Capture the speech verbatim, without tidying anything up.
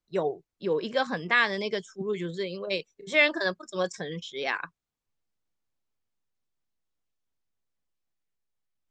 有有一个很大的那个出入，就是因为有些人可能不怎么诚实呀。